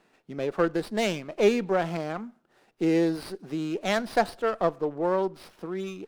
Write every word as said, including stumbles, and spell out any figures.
You may have heard this name. Abraham is the ancestor of the world's three